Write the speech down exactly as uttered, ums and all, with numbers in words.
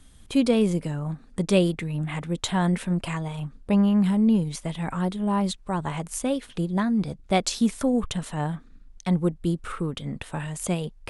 Two days ago, the Daydream had returned from Calais, bringing her news that her idolized brother had safely landed, that he thought of her and would be prudent for her sake.